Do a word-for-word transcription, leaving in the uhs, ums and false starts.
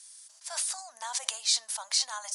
For full navigation functionality,